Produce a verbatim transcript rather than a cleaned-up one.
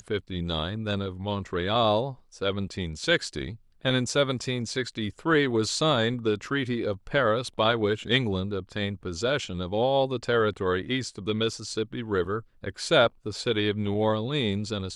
fifty-nine, then of Montreal, seventeen sixty, and in seventeen sixty-three was signed the Treaty of Paris, by which England obtained possession of all the territory east of the Mississippi River except the city of New Orleans and a